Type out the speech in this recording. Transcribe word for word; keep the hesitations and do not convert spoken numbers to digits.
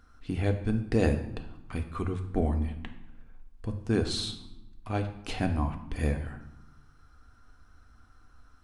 He had been dead, I could have borne it, but this I cannot bear.